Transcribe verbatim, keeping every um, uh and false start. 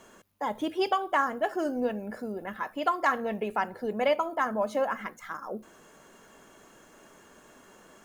แต่ที่พี่ต้องการก็คือเงินคืนนะคะพี่ต้องการเงินรีฟันคืนไม่ได้ต้องการวอเชอร์อาหารเช้า